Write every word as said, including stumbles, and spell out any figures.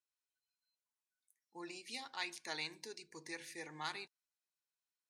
Olivia ha il talento di poter fermare